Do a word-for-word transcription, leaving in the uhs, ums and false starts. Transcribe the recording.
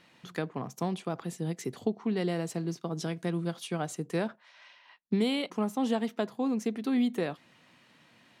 En tout cas, pour l'instant, tu vois, après, c'est vrai que c'est trop cool d'aller à la salle de sport direct à l'ouverture à sept heures. Mais pour l'instant, j'y arrive pas trop, donc c'est plutôt huit heures.